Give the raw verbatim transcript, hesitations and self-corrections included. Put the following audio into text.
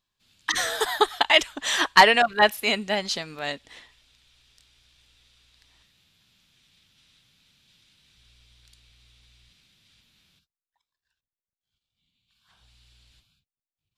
I don't, I don't know if that's the intention, but